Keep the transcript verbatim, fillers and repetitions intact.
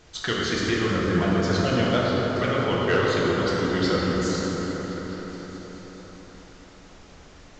que resistieron las demandas españolas fueron golpeados en unas turbias armas.